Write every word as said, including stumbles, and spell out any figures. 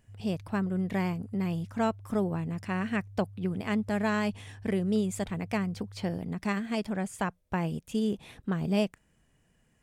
เหตุความรุนแรงในครอบครัวนะคะหากตกอยู่ในอันตรายหรือมีสถานการณ์ฉุกเฉินนะคะให้โทรศัพท์ไปที่หมายเลข